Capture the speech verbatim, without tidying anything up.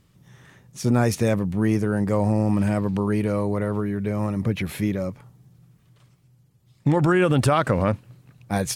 It's nice to have a breather and go home and have a burrito, whatever you're doing, and put your feet up. More burrito than taco, huh? That's